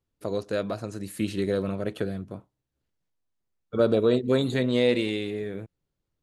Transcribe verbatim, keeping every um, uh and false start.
facoltà abbastanza difficili che levano parecchio tempo. Vabbè, voi, voi ingegneri